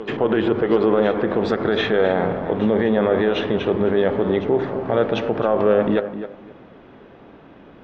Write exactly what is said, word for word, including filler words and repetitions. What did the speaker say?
Podejść do tego zadania tylko w zakresie odnowienia nawierzchni czy odnowienia chodników, ale też poprawy